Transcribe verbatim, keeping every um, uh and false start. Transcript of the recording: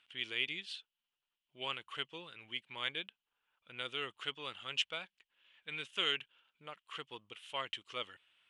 three ladies, one a cripple and weak-minded, another a cripple and hunchback, and the third not crippled but far too clever.